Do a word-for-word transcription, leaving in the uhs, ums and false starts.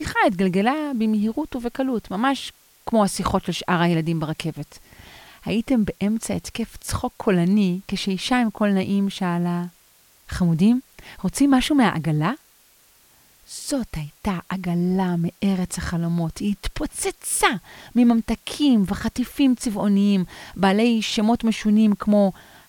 השיחה התגלגלה במהירות ובקלות, ממש כמו השיחות של שאר הילדים ברכבת. הייתם באמצע התקף צחוק קולני, כשאישה עם קול נעים שאלה, חמודים, רוצים משהו מהעגלה? זאת הייתה עגלה מארץ החלומות. היא התפוצצה מממתקים וחטיפים צבעוניים, בעלי שמות משונים כמו